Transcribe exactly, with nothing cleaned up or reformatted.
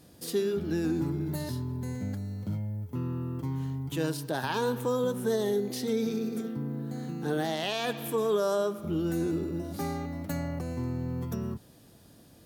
to lose. Just a handful of empty and a head full of blues.